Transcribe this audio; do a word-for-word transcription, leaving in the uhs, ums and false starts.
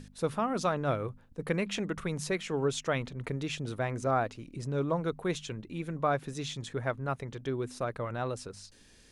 So far as I know, the connection between sexual restraint and conditions of anxiety is no longer questioned even by physicians who have nothing to do with psychoanalysis.